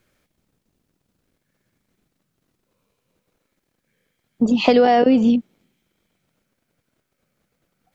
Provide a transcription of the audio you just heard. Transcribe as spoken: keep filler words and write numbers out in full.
دي حلوة أوي دي.